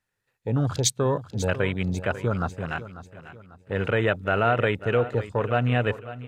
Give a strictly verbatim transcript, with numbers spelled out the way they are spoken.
en un gesto de reivindicación nacional. El rey Abdalá reiteró que Jordania